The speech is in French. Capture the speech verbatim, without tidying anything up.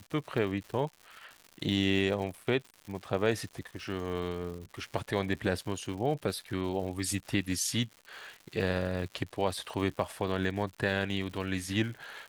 à peu près huit ans. Et en fait, mon travail, c'était que je que je partais en déplacement souvent parce que on visitait des sites euh, qui pourraient se trouver parfois dans les montagnes ou dans les îles